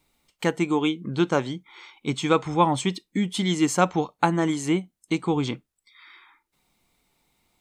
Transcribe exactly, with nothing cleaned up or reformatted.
catégories de ta vie et tu vas pouvoir ensuite utiliser ça pour analyser et corriger.